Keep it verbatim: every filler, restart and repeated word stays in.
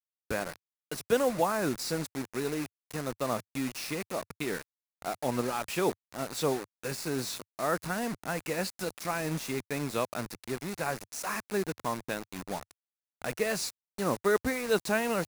better. It's been a while since we've really kind of done a huge shake-up here uh, on the Rap Show. Uh, so this is our time, I guess, to try and shake things up and to give you guys exactly the content you want. I guess, you know, for a period of time, there's